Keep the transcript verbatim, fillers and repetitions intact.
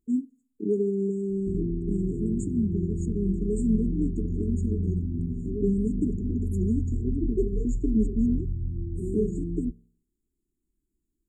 وال يعني مثلا متعرفش انت لازم رجلي تبقى لامسة الأرض وهناك الأرض عملت عادي بالأرض المكانة وحتى